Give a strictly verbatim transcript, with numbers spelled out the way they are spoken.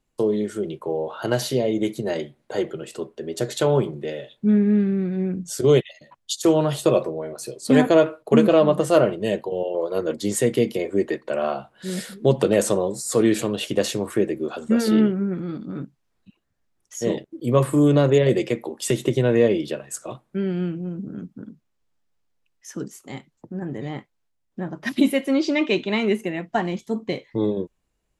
そういうふうにこう話し合いできないタイプの人ってめちゃくちゃ多いんで、うんうんうん。すごいね、貴重な人だと思いますよ。それから、これからまたさらにね、こう、なんだろう、人生経験増えていったら、もっとね、そのソリューションの引き出しも増えていくはずだし、ね、今風な出会いで結構奇跡的な出会いじゃないですか。うんうんうんうん。そうですね。なんでね、なんか大切にしなきゃいけないんですけど、やっぱね、人って、うん、